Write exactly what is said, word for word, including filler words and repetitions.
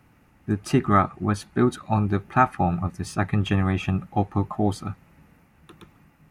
The Tigra was built on the platform of the second generation Opel Corsa.